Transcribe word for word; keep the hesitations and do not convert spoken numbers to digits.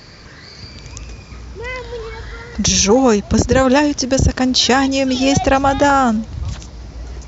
джой поздравляю тебя с окончанием есть рамадан